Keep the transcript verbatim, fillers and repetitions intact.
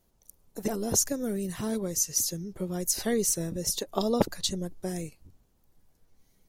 The Alaska Marine Highway System provides ferry service to all of Kachemak Bay.